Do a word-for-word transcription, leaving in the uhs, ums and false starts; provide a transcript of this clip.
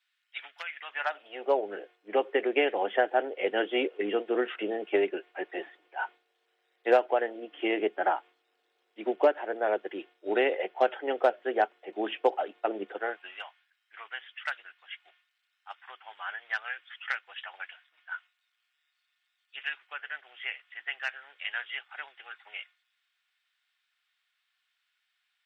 미국과 유럽연합 이유가 오늘 유럽 대륙의 러시아산 에너지 의존도를 줄이는 계획을 발표했습니다. 백악관은 이 계획에 따라 미국과 다른 나라들이 올해 액화 천연가스 약 백오십억 입방미터를 늘려 유럽에 수출하게 될 것이고 앞으로 더 많은 양을 수출할 것이라고 밝혔습니다. 이들 국가들은 동시에 재생 가능 에너지 활용 등을 통해